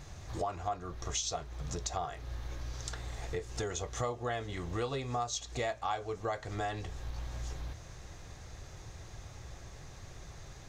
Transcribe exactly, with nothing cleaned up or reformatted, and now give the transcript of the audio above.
one hundred percent of the time. If there's a program you really must get, I would recommend